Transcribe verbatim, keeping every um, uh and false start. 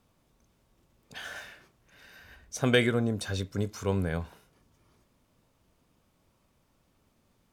삼백일 호님 자식분이 부럽네요.